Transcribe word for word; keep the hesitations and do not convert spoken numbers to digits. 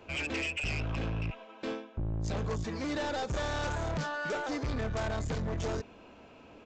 Salgo sin mirar atrás, yo aquí vine para hacer mucho.